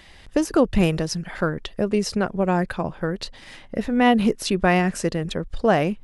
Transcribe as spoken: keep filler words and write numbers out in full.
Physical pain doesn't hurt, at least not what I call hurt. If a man hits you by accident or play,